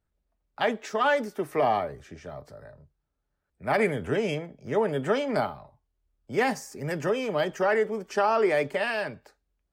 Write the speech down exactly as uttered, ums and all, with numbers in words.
I tried to fly, she shouts at him. Not in a dream. You're in a dream now. Yes, in a dream. I tried it with Charlie. I can't.